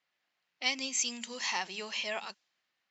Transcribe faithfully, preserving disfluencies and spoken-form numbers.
Anything to have your hair